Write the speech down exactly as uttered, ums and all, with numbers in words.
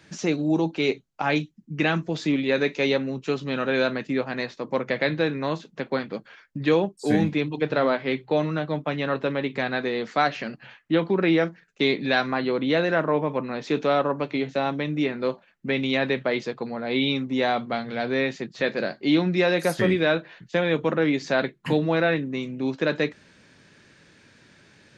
seguro que hay gran posibilidad de que haya muchos menores de edad metidos en esto, porque acá entre nos, te cuento, yo sí. hubo un tiempo que trabajé con una compañía norteamericana de fashion y ocurría que la mayoría de la ropa, por no decir toda la ropa que ellos estaban vendiendo, venía de países como la India, Bangladesh, etcétera. Y un día de casualidad sí. se me dio por revisar cómo era la industria tecnológica